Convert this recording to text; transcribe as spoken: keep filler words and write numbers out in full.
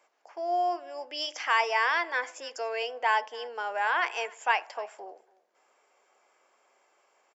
Kuih ubi kaya, Nasi Goreng Daging Merah, and Fried Tofu.